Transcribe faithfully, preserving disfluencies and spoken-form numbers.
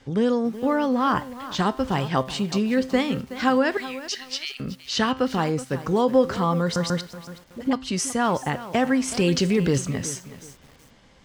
Little or a lot, Shopify helps you do your thing, however you're cha-ching. Shopify is the global commerce that helps you sell at every stage of your business.